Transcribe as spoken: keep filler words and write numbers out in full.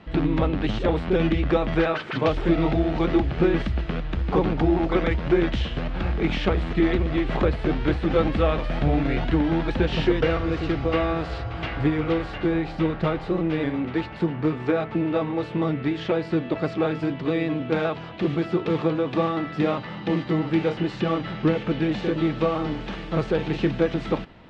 Man dich aus der Liga werft, was für eine Hure du bist. Komm Google mich, Bitch, ich scheiß dir in die Fresse, bis du dann sagst, Homie, du bist der Shit. Ehrliche Bars, wie lustig so teilzunehmen, dich zu bewerten, da muss man die Scheiße doch erst leise drehen. Berf, du bist so irrelevant, ja, und du widerst mich an, rappe dich in die Wand, hast etliche Battles doch